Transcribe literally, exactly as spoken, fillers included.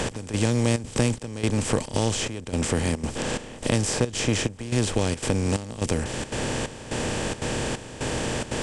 Then the young man thanked the maiden for all she had done for him, and said she should be his wife and none other.